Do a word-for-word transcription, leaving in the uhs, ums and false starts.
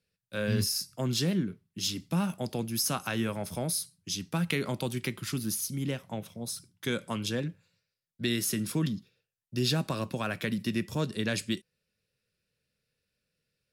Euh, mmh. Angel, j'ai pas entendu ça ailleurs en France. J'ai pas quel- entendu quelque chose de similaire en France que Angel. Mais c'est une folie. Déjà par rapport à la qualité des prods, et là je vais...